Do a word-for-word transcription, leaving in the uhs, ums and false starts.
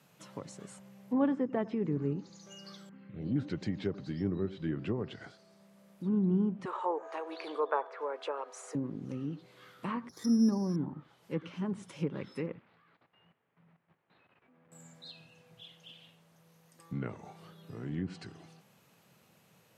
horses. What is it that you do, Lee? I used to teach up at the University of Georgia. We need to hope that we can go back to our jobs soon, Lee. Back to normal. It can't stay like this. No, I used to.